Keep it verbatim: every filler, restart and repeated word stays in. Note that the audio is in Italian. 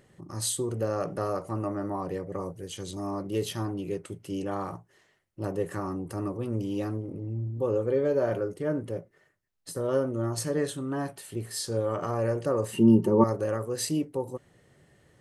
assurda da quando ho memoria proprio, cioè sono dieci anni che tutti la, la decantano, quindi an- boh, dovrei vederla. Ultimamente stavo vedendo una serie su Netflix, ah, in realtà l'ho finita, guarda, era così poco